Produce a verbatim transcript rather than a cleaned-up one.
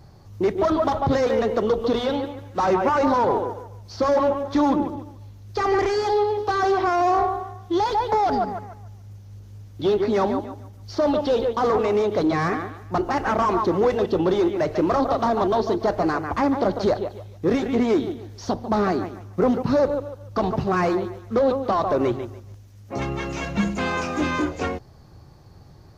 นิพนธ์บักเพลงในตำนุกเรียงได้ไว้โหส้มจูนจำเรียงไว้โหเล็กบุญยิงขยมส้มเจยอารมณ์ในเนียงกัญญาบรรแปดอารมณ์จมวยนั่งจมเรียงแต่จมร้องต่อได้มันโนสัญจตนาแอมตระเจียรีรีสบายรำเพิบกำไพลโดยต่อตัวนี้